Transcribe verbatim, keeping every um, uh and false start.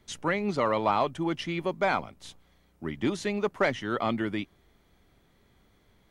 Springs are allowed to achieve a balance, reducing the pressure under the